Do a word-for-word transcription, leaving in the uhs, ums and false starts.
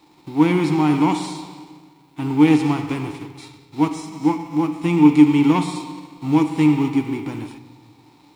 Where is my loss and where's my benefit? What's, what, what thing will give me loss and what thing will give me benefit?